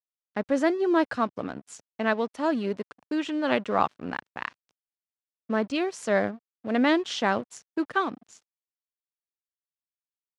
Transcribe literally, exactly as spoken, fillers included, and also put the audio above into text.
I present you my compliments, and I will tell you the conclusion that I draw from that fact. My dear sir, when a man shouts, who comes?